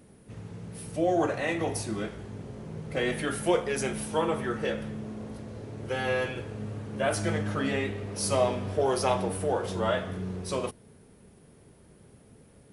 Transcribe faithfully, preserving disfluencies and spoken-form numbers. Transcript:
forward angle to it, okay, if your foot is in front of your hip, then that's going to create some horizontal force, right? So the